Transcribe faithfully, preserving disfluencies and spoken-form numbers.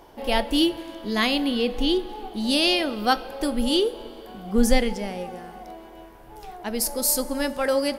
क्या थी लाइन? ये थी, ये वक्त भी गुजर जाएगा। अब इसको सुख में पढ़ोगे